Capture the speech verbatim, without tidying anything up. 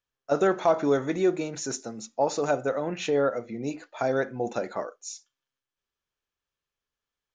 Other popular video game systems also have their own share of unique pirate multicarts.